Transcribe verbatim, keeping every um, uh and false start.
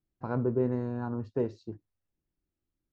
farebbe bene a noi stessi.